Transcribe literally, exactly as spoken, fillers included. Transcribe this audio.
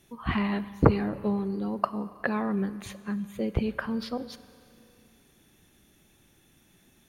have their own local governments and city councils.